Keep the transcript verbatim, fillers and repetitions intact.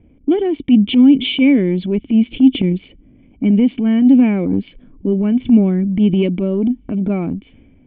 Let us be joint sharers with these teachers, and this land of ours will once more be the abode of gods.